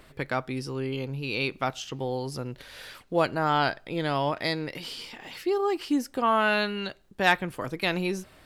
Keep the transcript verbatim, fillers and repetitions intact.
pick up easily, and he ate vegetables and whatnot, you know, and he, I feel like he's gone back and forth. Again, he's